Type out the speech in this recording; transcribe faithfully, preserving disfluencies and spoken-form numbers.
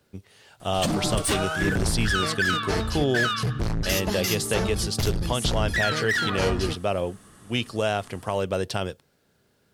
Uh, for something at the end of the season that's going to be pretty cool. And I guess that gets us to the punchline, Patrick. You know, there's about a week left, and probably by the time it